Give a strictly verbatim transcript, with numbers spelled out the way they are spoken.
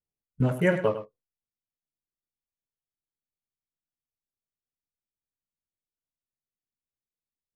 ¿No es cierto?